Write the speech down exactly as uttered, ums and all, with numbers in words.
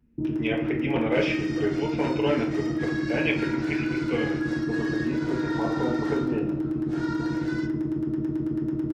Необходимо наращивать производство натуральных продуктов питания по низкой себестоимости, чтобы ходить против массового потребления.